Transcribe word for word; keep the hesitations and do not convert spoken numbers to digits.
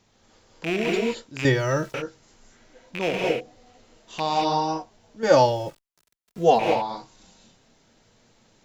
put their no ha real 哇